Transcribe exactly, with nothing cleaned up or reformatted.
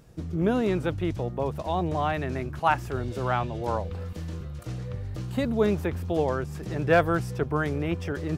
millions of people, both online and in classrooms around the world. KidWings Explores endeavors to bring nature into